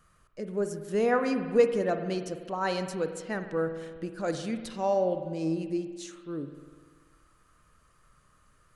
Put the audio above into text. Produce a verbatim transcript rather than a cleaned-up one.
It was very wicked of me to fly into a temper because you told me the truth.